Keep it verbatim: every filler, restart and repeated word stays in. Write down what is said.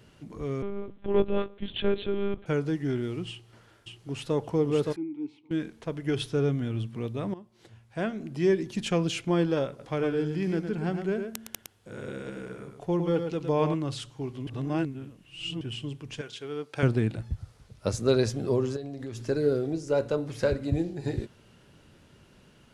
Burada bir çerçeve perde görüyoruz. Gustav Courbet'in resmi tabi gösteremiyoruz burada ama hem diğer iki çalışmayla paralelliği nedir hem de e, Courbet'le bağını nasıl kurdunuz? Aynı diyorsunuz bu çerçeve ve perdeyle. Aslında resmin orijinalini gösteremememiz zaten bu serginin